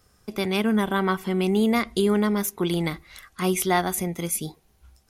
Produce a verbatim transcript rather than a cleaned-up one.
Puede tener una rama femenina y una masculina, aisladas entre sí.